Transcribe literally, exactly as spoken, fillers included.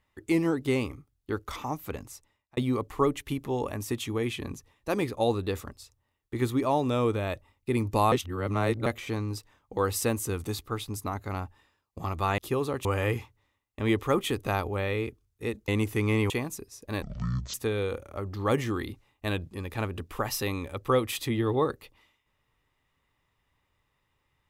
your inner game, your confidence, how you approach people and situations, that makes all the difference. Because we all know that getting bogged in your objections or a sense of this person's not going to want to buy kills our way, and we approach it that way, it anything, any chances. And it leads to a drudgery and a, and a kind of a depressing approach to your work.